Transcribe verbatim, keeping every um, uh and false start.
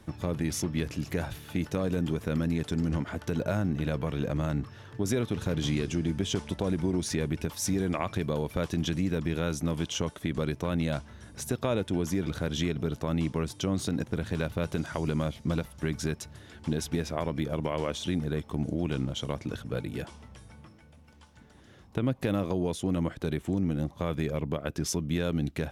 إنقاذ صبية الكهف في تايلاند وثمانية منهم حتى الآن إلى بر الأمان. وزيرة الخارجية جولي بيشوب تطالب روسيا بتفسير عقب وفاة جديدة بغاز نوفيتشوك في بريطانيا. استقالة وزير الخارجية البريطاني بوريس جونسون إثر خلافات حول ملف بريكزيت. من إس بي إس عربي أربعة وعشرين إليكم أولى النشرات الإخبارية. تمكن غواصون محترفون من إنقاذ أربعة صبية من كهف